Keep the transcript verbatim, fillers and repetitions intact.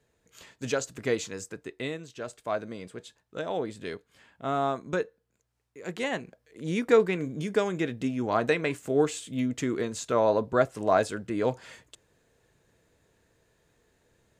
The justification is that the ends justify the means, which they always do. Um, but again, you go and you go and get a D U I. They may force you to install a breathalyzer deal